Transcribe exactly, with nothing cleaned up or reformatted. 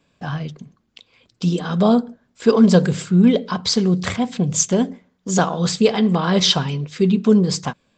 erhalten. Die aber für unser Gefühl absolut treffendste sah aus wie ein Wahlschein für die Bundestagswahl.